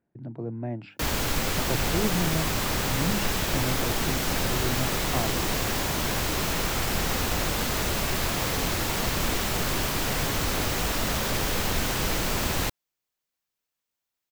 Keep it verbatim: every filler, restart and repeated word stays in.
були менш потужними, ніж демократичні країни Азії.